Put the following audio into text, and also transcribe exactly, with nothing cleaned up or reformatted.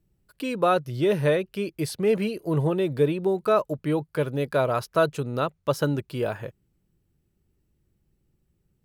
की बात ये है कि इसमें भी उन्होंने गरीबों का उपयोग करने का रास्ता चुनना पसंद किया है।